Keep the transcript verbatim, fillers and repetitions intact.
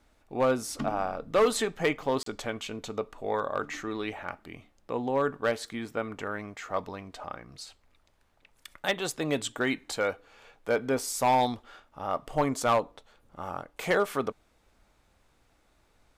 was, uh, "Those who pay close attention to the poor are truly happy. The Lord rescues them during troubling times." I just think it's great to that this psalm uh, points out uh, care for the